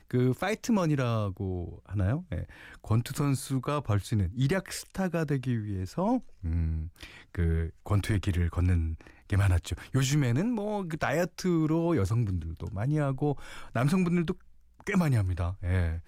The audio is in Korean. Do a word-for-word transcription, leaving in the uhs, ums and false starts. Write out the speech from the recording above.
그 파이트머니라고 하나요? 네. 권투 선수가 벌 수 있는 일약 스타가 되기 위해서 음, 그 권투의 길을 걷는 게 많았죠. 요즘에는 뭐 그 다이어트로 여성분들도 많이 하고 남성분들도 꽤 많이 합니다. 예.